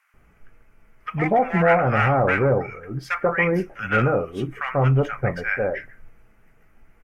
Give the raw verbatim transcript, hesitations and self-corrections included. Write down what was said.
The Baltimore and Ohio Railroad separates the nose from the Potomac Bed.